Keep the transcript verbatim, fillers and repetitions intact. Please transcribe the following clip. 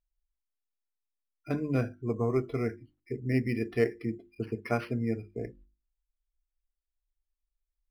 In the laboratory, it may be detected as the Casimir effect.